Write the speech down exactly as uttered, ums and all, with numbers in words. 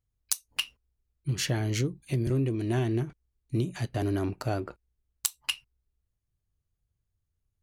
Nshanju emirundi munaana ni ataano na mukaaga.